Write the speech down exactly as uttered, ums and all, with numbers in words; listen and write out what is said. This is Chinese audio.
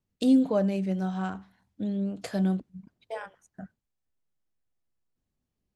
英国那边的话，嗯，可能这样子。